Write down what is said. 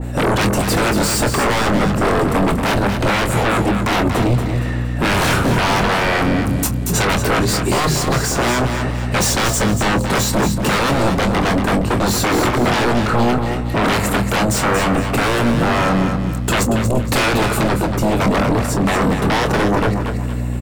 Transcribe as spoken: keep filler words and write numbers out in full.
Het was niet duidelijk van of het hier van de lucht zijn van het water worden.